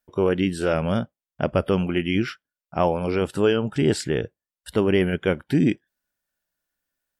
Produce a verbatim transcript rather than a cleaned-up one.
руководить зама, а потом, глядишь, а он уже в твоем кресле, в то время как ты...